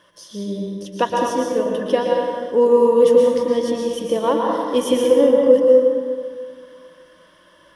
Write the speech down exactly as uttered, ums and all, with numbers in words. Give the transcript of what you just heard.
qui qui participent en tout cas au réchauffement climatique et cetera et c'est vraiment une cause